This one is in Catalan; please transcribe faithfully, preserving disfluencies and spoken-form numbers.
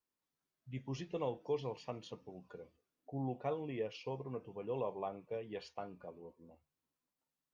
Dipositen el cos al Sant Sepulcre, col·locant-li a sobre una tovallola blanca i es tanca l'urna.